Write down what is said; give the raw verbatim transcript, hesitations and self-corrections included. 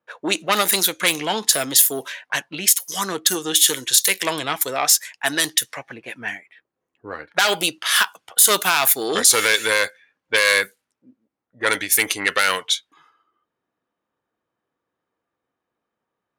We one of the things we're praying long term is for at least one or two of those children to stick long enough with us and then to properly get married. Right. That would be po- so powerful. Right, so they're, they're, they're going to be thinking about